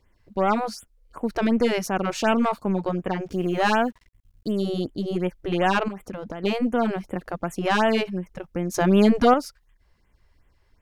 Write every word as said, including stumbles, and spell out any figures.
podamos justamente desarrollarnos como con tranquilidad y, y desplegar nuestro talento, nuestras capacidades, nuestros pensamientos